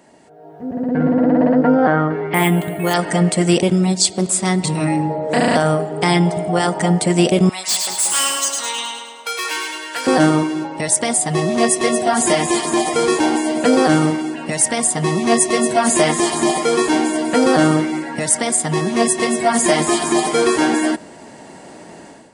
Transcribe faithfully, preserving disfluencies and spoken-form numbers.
Hello, and welcome to the Enrichment Center. Hello, and welcome to the Enrichment Center. Hello, your specimen has been processed. Hello, your specimen has been processed. Hello, your specimen has been processed.